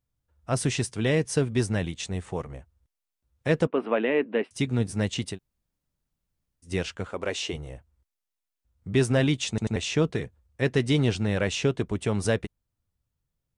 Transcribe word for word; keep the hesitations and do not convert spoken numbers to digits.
осуществляется в безналичной форме. Это позволяет достигнуть значительных издержках обращения. Безналичные расчеты – это денежные расчеты путем записи